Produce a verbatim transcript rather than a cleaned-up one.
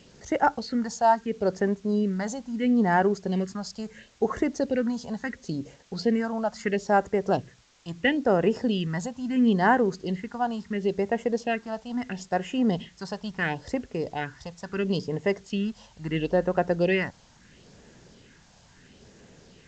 osmdesát tři procent mezitýdenní nárůst nemocnosti u chřipcepodobných infekcí u seniorů nad šedesát pět let. I tento rychlý mezitýdenní nárůst infikovaných mezi šedesátiletými a staršími, co se týká chřipky a chřipcepodobných infekcí, kdy do této kategorie